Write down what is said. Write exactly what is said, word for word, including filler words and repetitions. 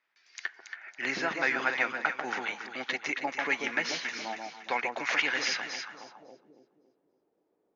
Les armes à uranium appauvri ont été employées massivement dans les conflits récents.